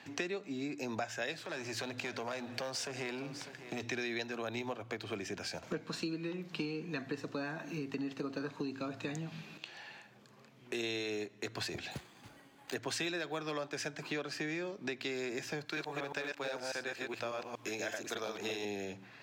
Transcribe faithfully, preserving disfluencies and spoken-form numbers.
ministerio y en base a eso las decisiones que toma entonces el Ministerio de Vivienda y Urbanismo respecto a su licitación. ¿Es posible que la empresa pueda eh, tener este contrato adjudicado este año? Eh, es posible. Es posible, de acuerdo a los antecedentes que yo he recibido, de que ese estudio complementario pueda ser ejecutado, eh, perdón, eh,